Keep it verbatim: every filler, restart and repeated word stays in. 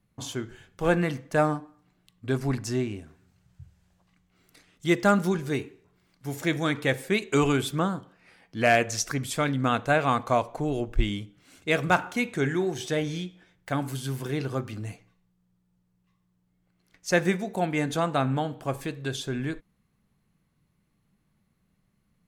Prenez le temps de vous le dire. Il est temps de vous lever. Vous ferez-vous un café? Heureusement, la distribution alimentaire a encore cours au pays. Et remarquez que l'eau jaillit quand vous ouvrez le robinet. Savez-vous combien de gens dans le monde profitent de ce luxe?